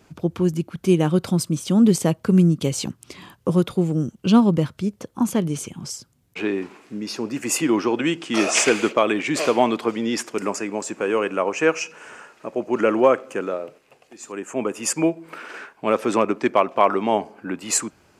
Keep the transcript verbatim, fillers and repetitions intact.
On propose d'écouter la retransmission de sa communication. Retrouvons Jean-Robert Pitt en salle des séances. J'ai une mission difficile aujourd'hui qui est celle de parler juste avant notre ministre de l'Enseignement supérieur et de la Recherche à propos de la loi qu'elle a sur les fonds baptismaux en la faisant adopter par le Parlement le dix août.